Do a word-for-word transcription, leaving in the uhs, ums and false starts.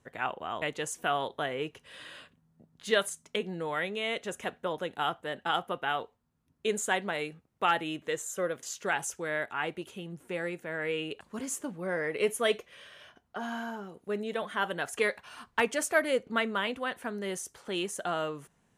work out well. I just felt like just ignoring it just kept building up and up about inside my body, this sort of stress where I became very, very, what is the word? It's like, uh, when you don't have enough scare. I just started, my mind went from this place of